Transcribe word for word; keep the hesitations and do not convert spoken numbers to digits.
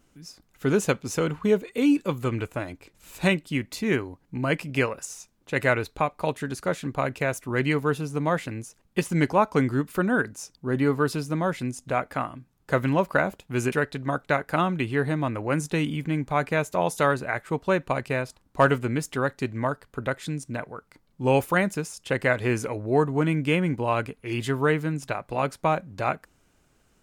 For this episode, we have eight of them to thank. Thank you to Mike Gillis. Check out his pop culture discussion podcast, Radio versus the Martians. It's the McLaughlin Group for nerds, radio versus the martians dot com. Kevin Lovecraft, visit directed mark dot com to hear him on the Wednesday evening podcast All-Stars Actual Play podcast, part of the Misdirected Mark Productions Network. Lowell Francis, check out his award-winning gaming blog, age of ravens dot blogspot dot com.